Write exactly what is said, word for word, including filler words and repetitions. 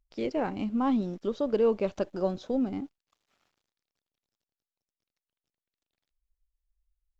Quiera, es más, incluso creo que hasta que consume, ¿eh?